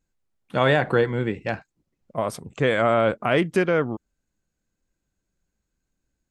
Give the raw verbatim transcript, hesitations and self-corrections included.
Oh yeah, great movie. Yeah. Awesome. Okay, uh, I did a